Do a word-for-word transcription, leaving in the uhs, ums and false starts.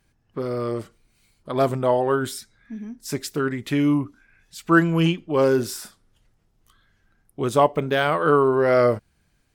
uh, eleven dollars, mm-hmm. six thirty-two. Spring wheat was was up and down, or uh,